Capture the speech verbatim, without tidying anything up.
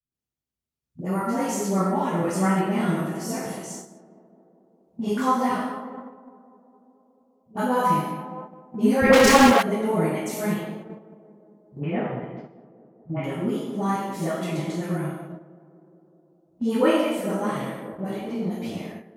There were places where water was running down over the surface. He called out. Above him, he heard the chime of the door in its frame. It opened, and a weak light filtered into the room. He waited for the ladder, but it didn't appear.